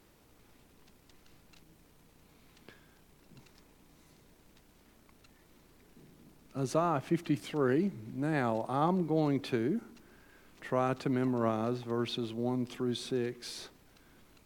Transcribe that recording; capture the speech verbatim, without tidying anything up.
Isaiah fifty-three. Now, I'm going to try to memorize verses one through six